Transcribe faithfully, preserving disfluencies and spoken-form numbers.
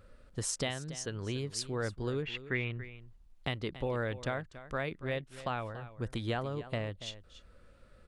The stems and leaves were a bluish green, and it bore a dark, bright red flower with a yellow edge.